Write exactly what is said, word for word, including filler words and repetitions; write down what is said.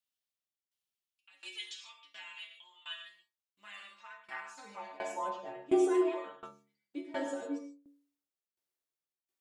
I've even talked about it on my own podcast, Podcast Launchpad. Yes, I have. Because I was